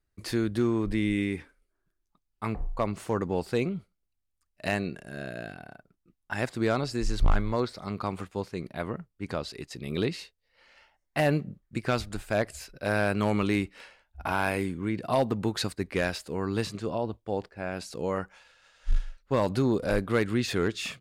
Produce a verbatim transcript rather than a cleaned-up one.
to do the uncomfortable thing. And uh, I have to be honest, this is my most uncomfortable thing ever, because it's in English. And because of the fact, uh, normally I read all the books of the guest or listen to all the podcasts or, well, do uh, great research.